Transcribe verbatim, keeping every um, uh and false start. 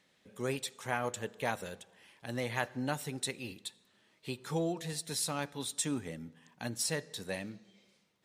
A great crowd had gathered, and they had nothing to eat. He called his disciples to him and said to them,